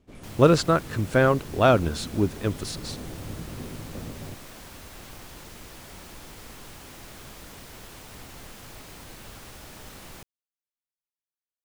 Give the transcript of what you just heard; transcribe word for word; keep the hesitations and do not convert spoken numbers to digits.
Let us not confound loudness with emphasis.